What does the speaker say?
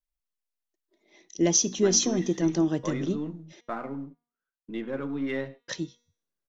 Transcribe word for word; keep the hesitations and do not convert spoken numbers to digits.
La situation était un temps rétablie. Pris.